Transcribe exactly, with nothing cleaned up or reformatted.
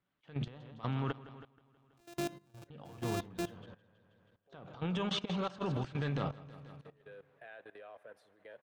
현재 만물의 어려워진 거죠. 자, 방정식의 해가 서로 모순된다.